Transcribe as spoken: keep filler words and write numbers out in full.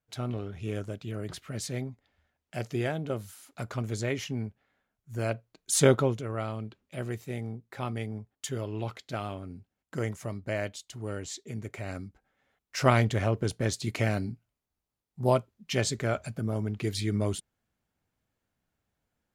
tunnel here that you're expressing at the end of a conversation that circled around everything coming to a lockdown, going from bad to worse in the camp, trying to help as best you can. What, Jessica, at the moment gives you most?